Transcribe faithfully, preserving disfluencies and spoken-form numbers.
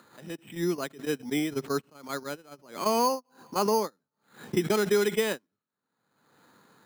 it hits you like it did me the first time I read it. I was like, oh, my Lord, he's going to do it again.